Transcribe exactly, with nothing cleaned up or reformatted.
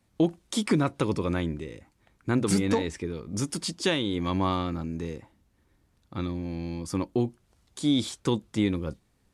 大きくなったことがないんで何とも言えないですけど、ずっとちっちゃいままなんで、あのー、その大きい人っていうのが